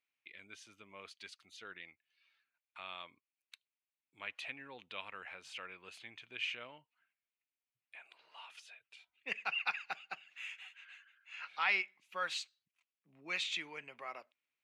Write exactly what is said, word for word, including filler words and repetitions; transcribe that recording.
and this is the most disconcerting. Um, my ten-year-old daughter has started listening to this show and loves it. I first wished you wouldn't have brought up